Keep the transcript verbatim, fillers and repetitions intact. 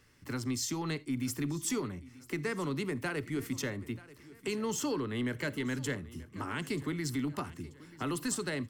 trasmissione e distribuzione, che devono diventare più efficienti. E non solo nei mercati emergenti, ma anche in quelli sviluppati. Allo stesso tempo,